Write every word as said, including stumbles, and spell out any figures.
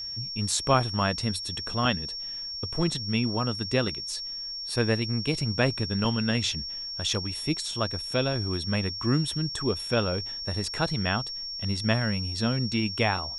in spite of my attempts to decline it, appointed me one of the delegates, so that in getting Baker the nomination I shall be fixed like a fellow who has made a groomsman to a fellow that has cut him out and is marrying his own dear gal.